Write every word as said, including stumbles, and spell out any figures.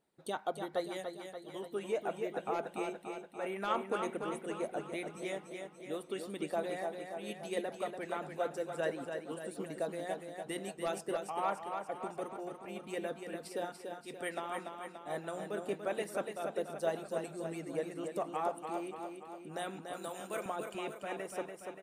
क्या अपडेट आई है दोस्तों? ये अपडेट आपके परिणाम को लेकर दोस्तों ये अपडेट दिया है दोस्तों। इसमें लिखा गया है प्री डीएलएफ का परिणाम हुआ जल्द जारी। दोस्तों इसमें लिखा गया है दैनिक भास्कर आठ अक्टूबर को प्री डीएलएफ परीक्षा के परिणाम नवंबर के पहले सप्ताह तक जारी होने की उम्मीद है। यानी दोस्तों आपके नवंबर माह के पहले